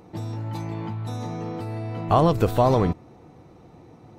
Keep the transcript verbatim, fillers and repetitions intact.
All of the following